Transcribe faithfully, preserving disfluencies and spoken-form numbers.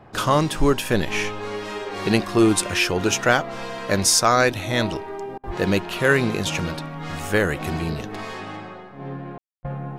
Contoured finish. It includes a shoulder strap and side handle that make carrying the instrument very convenient.